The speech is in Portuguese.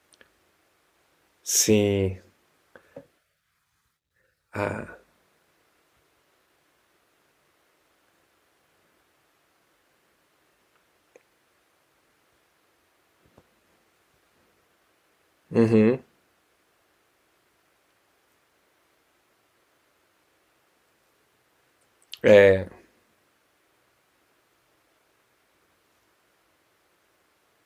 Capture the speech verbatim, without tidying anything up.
Sim. Ah, uhum. É,